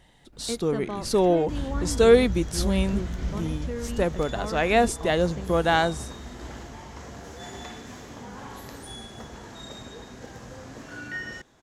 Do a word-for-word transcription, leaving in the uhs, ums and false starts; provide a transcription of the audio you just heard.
story. So the story between the stepbrothers. So I guess they are just brothers.